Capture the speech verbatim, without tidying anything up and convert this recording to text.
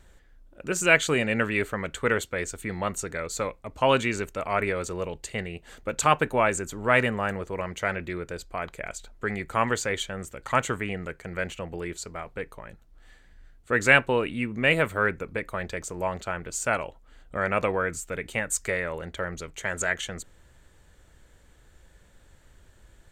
This is actually an interview from a Twitter space a few months ago, so apologies if the audio is a little tinny, but topic-wise, it's right in line with what I'm trying to do with this podcast, bring you conversations that contravene the conventional beliefs about Bitcoin. For example, you may have heard that Bitcoin takes a long time to settle, or in other words, that it can't scale in terms of transactions.